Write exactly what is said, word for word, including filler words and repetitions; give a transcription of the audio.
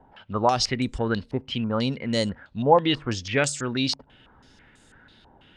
The Lost City pulled in fifteen million, and then Morbius was just released